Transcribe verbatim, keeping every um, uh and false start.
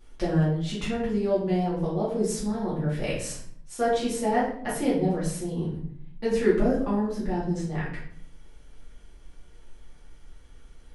Done, she turned to the old man with a lovely smile on her face, such, he said, as he had never seen, and threw both arms about his neck.